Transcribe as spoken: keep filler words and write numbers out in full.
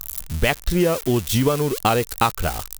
Bacteria ও জীবাণুর আরেক আখড়া।